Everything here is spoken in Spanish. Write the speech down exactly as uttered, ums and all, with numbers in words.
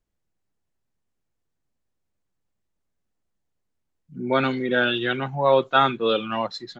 Bueno, mira, yo no he jugado tanto de la nueva Season